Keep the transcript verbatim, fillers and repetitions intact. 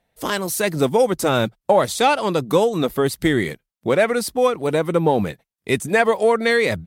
final seconds of overtime, or a shot on the goal in the first period. Whatever the sport, whatever the moment, it's never ordinary at